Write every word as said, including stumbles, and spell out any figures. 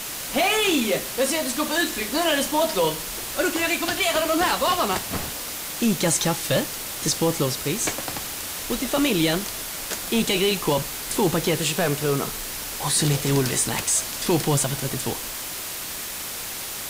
Hej! Jag ser att du ska på utflykt nu när det är sportlov. Och då kan jag rekommendera dem de här varorna. Icas kaffe till sportlovspris. Och till familjen, Ica grillkorv, två paket för tjugofem kronor. Och så lite Olvi snacks, två påsar för trettiotvå.